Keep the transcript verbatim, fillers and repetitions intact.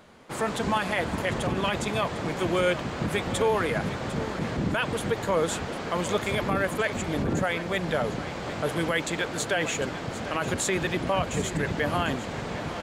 The front of my head kept on lighting up with the word Victoria. That was because I was looking at my reflection in the train window as we waited at the station, and I could see the departure strip behind.